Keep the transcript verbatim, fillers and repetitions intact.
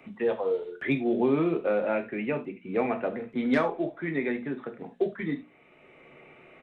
critères euh, rigoureux euh, à accueillir des clients à table. Il n'y a aucune égalité de traitement, aucune.